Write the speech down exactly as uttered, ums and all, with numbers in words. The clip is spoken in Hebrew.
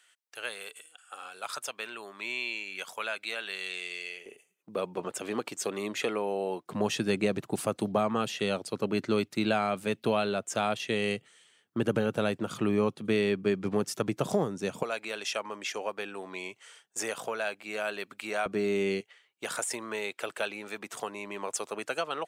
תראה, הלחץ הבינלאומי יכול להגיע ל... במצבים הקיצוניים שלו, כמו שזה הגיע בתקופת אובמה, שארצות הברית לא הטילה וטו על הצעה שמדברת על ההתנחלויות במועצת הביטחון. זה יכול להגיע לשם במישור הבינלאומי, זה יכול להגיע לפגיעה ביחסים כלכליים וביטחוניים עם ארצות הברית. אגב, אני לא